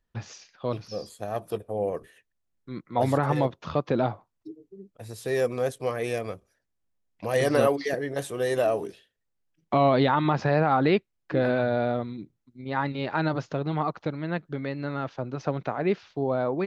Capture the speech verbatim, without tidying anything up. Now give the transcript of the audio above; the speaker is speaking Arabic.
بس لا، خالص. صعبت الحوار. م- عمرها ما أساسية. بتخطي القهوة. أساسية ناس معينة، معينة أوي، بالظبط. يعني ناس قليلة أوي. اه يا عم هسهلها عليك. آم، يعني انا بستخدمها اكتر منك بما ان انا في هندسة وانت عارف و...